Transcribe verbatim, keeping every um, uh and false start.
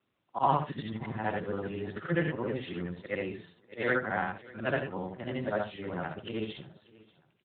Oxygen compatibility is a critical issue in space, aircraft, medical, and industrial applications.